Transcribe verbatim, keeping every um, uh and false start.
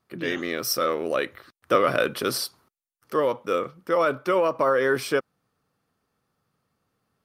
Academia. Yeah. So, like, go ahead, just throw up the throw throw up our airship.